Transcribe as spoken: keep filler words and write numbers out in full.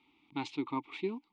Master Copperfield?